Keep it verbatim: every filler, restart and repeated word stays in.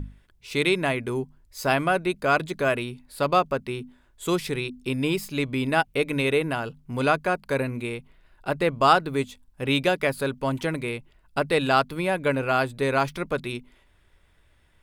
ਸ਼੍ਰੀ Naidu, Saeima ਦੀ ਕਾਰਜਕਾਰੀ ਸਭਾਪਤੀ Sushri Inese Libina Egnere ਨਾਲ ਮੁਲਾਕਾਤ ਕਰਨਗੇ ਅਤੇ ਬਾਅਦ ਵਿੱਚ ਰੀਗਾ ਕੈਸਲ ਪਹੁੰਚਣਗੇ ਅਤੇ ਲਾਤਵੀਆ ਗਣਰਾਜ ਦੇ ਰਾਸ਼ਟਰਪਤੀ